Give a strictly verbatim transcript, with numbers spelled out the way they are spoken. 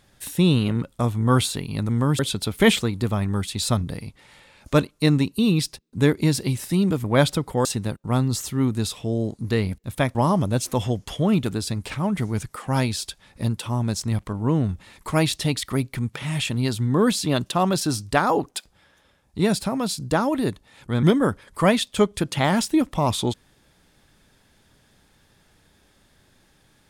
theme of mercy. In the mercy, it's officially Divine Mercy Sunday. But in the East, there is a theme of West, of course, that runs through this whole day. In fact, Rama, that's the whole point of this encounter with Christ and Thomas in the upper room. Christ takes great compassion. He has mercy on Thomas's doubt. Yes, Thomas doubted. Remember, Christ took to task the apostles.